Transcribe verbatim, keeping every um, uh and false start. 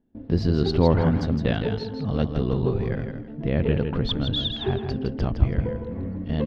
This is a store Handsome Dance. I like the logo here. They added a Christmas hat to the top here. And